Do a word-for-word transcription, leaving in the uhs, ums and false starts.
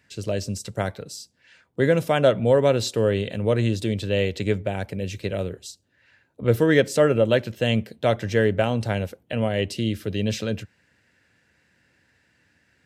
his license to practice. We're going to find out more about his story and what he is doing today to give back and educate others. Before we get started, I'd like to thank Doctor Jerry Ballantyne of N Y I T for the initial introduction.